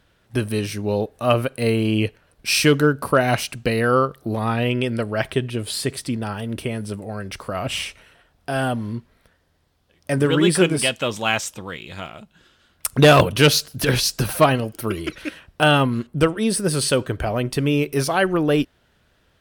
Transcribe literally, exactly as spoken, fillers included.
the visual of a sugar-crashed bear lying in the wreckage of sixty-nine cans of Orange Crush. Um, and the really reason couldn't this... get those last three, huh? No, just just the final three. um, the reason this is so compelling to me is I relate